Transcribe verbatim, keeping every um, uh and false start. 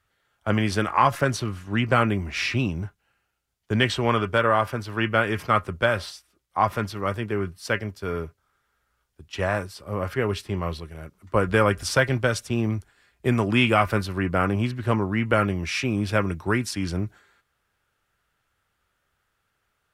I mean, he's an offensive rebounding machine. The Knicks are one of the better offensive rebound, if not the best offensive. I think they were second to the Jazz. Oh, I forget which team I was looking at, but they're like the second best team in the league offensive rebounding. He's become a rebounding machine. He's having a great season.